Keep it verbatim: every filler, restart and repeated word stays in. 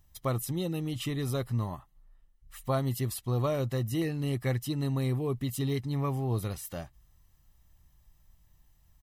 спортсменами через окно. В памяти всплывают отдельные картины моего пятилетнего возраста.